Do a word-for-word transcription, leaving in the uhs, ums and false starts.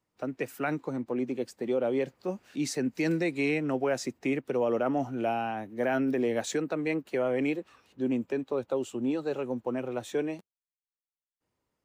bastantes flancos en política exterior abiertos y se entiende que no puede asistir, pero valoramos la gran delegación también que va a venir de un intento de Estados Unidos de recomponer relaciones.